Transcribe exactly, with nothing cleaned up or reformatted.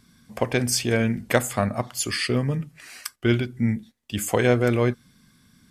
potenziellen Gaffern abzuschirmen, bildeten die Feuerwehrleute